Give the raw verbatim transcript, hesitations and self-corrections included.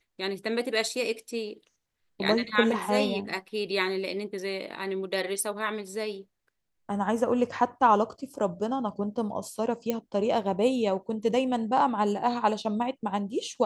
يعني اهتميتي باشياء كتير. يعني والله انا كل هعمل زيك حاجة. اكيد، يعني لان انت زي يعني مدرسة وهعمل زيك. انا عايزة اقولك حتى علاقتي في ربنا انا كنت مقصرة فيها بطريقة غبية، وكنت دايما بقى معلقاها على شماعة ما عنديش